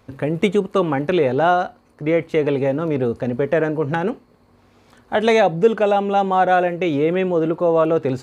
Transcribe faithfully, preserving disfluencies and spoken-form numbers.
కంటి చూపుతో మంటలు ఎలా క్రియేట్ చేయగలిగానో మీరు కనిపెట్టారనుకుంటున్నాను. అట్లాగే అబ్దుల్ కలాంలా మారాలంటే ఏమేమి వదులుకోవాలో తెలుసు